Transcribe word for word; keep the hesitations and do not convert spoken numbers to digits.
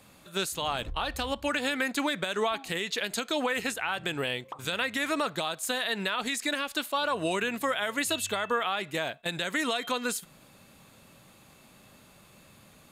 the slide. I teleported him into a bedrock cage and took away his admin rank. Then I gave him a god set, and now he's gonna have to fight a warden for every subscriber I get. And every like on this